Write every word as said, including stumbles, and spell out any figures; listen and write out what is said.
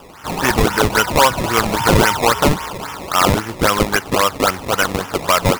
see, the, the, the cost is going to be very important. Uh, this is something that cost and for them is a part of